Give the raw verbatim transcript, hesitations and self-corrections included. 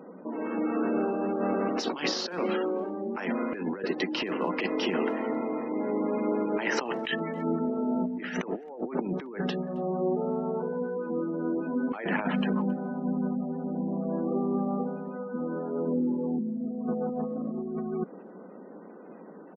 It's myself I've been ready to kill or get killed. I thought if the war wouldn't do it, I'd have to.